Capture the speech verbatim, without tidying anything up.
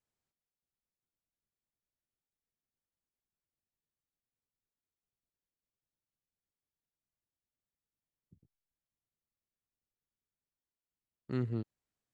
Uhum.